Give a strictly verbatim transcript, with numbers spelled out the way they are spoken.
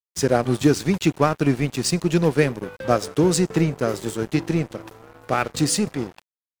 será nos dias vinte e quatro e vinte e cinco de novembro, das doze e trinta às dezoito e trinta. Participe!